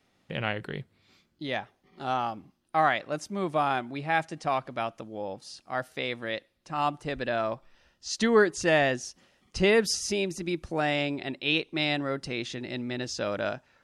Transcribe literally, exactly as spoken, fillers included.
And I agree. Yeah. Um, all right, let's move on. We have to talk about the Wolves. Our favorite, Tom Thibodeau. Stewart says, Tibbs seems to be playing an eight-man rotation in Minnesota.